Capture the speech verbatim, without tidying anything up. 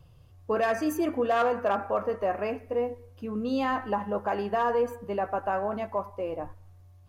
Por allí circulaba el transporte terrestre que unía las localidades de la Patagonia costera.